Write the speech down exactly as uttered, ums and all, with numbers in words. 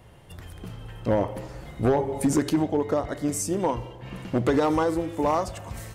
Ó, vou, fiz aqui, vou colocar aqui em cima, ó. Vou pegar mais um plástico